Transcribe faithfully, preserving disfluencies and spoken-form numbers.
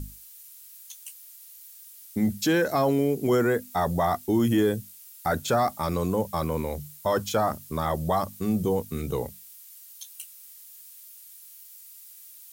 Ncheanwụ nwere agba uhie, acha anụnụ anụnụ, ọcha na agba ndụ ndụ.